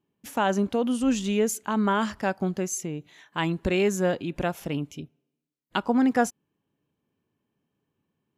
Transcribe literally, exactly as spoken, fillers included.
fazem todos os dias a marca acontecer, a empresa ir para frente. A comunicação